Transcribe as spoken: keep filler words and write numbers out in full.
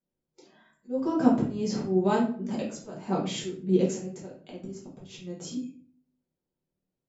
Local companies who want the expert help should be excited at this opportunity.